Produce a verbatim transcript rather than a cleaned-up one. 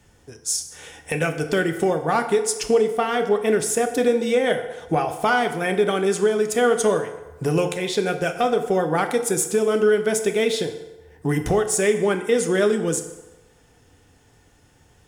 And of the thirty-four rockets, twenty-five were intercepted in the air, while five landed on Israeli territory. The location of the other four rockets is still under investigation. Reports say one Israeli was